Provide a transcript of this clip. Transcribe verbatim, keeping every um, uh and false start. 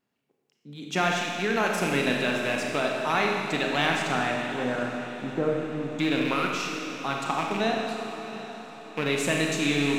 Josh, you're not somebody that does this, but I did it last time where you go do the merch on top of it, where they send it to you